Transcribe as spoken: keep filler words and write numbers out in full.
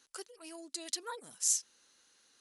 Couldn't we all do it among us?